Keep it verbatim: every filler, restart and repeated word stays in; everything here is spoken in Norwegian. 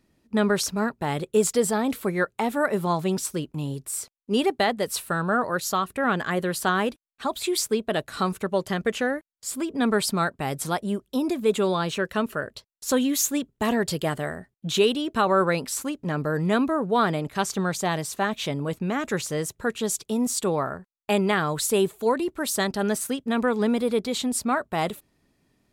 Number Smart Bed is designed for your ever-evolving sleep needs. Need a bed that's firmer or softer on either side? Helps you sleep at a comfortable temperature? Sleep Number Smart Beds let you individualize your comfort, so you sleep better together. J D Power ranks Sleep Number number one in customer satisfaction with mattresses purchased in-store. And now, save forty percent on the Sleep Number Limited Edition Smart Bed.